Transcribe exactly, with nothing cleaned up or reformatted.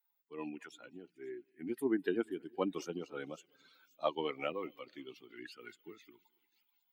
Fueron muchos años. De, en estos veinte años, fíjate cuántos años además ha gobernado el Partido Socialista después, loco.